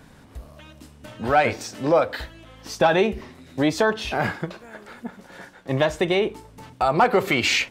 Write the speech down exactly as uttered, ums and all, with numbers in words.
Right, look. Study, research, investigate. Uh, microfiche.